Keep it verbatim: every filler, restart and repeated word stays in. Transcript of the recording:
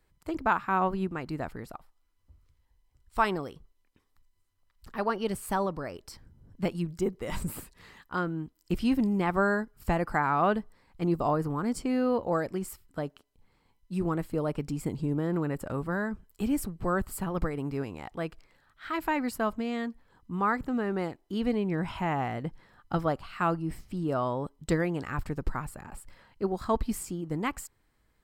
think about how you might do that for yourself. Finally, I want you to celebrate that you did this. Um, if you've never fed a crowd and you've always wanted to, or at least like you want to feel like a decent human when it's over, it is worth celebrating doing it. Like, high five yourself, man. Mark the moment, even in your head, of like how you feel during and after the process. It will help you see the next